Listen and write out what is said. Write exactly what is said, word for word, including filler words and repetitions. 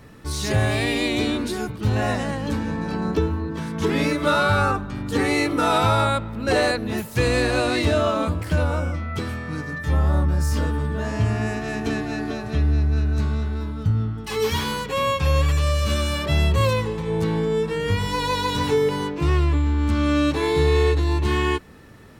Change of plan. Dream up, dream up, let me fill your cup with the promise of a